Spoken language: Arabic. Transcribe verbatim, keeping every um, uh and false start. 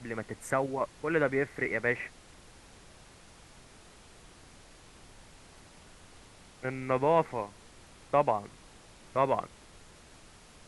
قبل ما تتسوق، كل ده بيفرق يا باشا. النظافة. طبعا. طبعا.